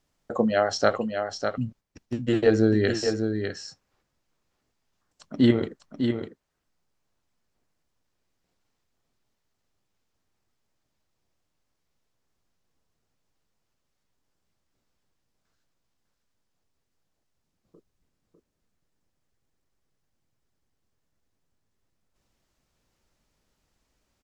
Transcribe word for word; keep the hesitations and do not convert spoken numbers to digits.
La comida va a estar, comida va a estar diez de diez, diez de diez. Y, y